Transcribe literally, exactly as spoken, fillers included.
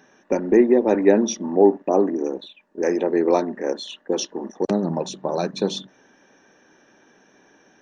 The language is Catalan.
També hi ha variants molt pàl·lides, gairebé blanques, que es confonen amb els pelatges.